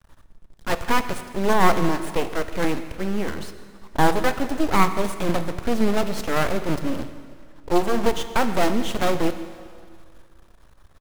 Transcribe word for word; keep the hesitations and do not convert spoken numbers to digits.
I practiced law in that state for a period of three years. All the records of the office and of the prison register are open to me. Over which of them should I wait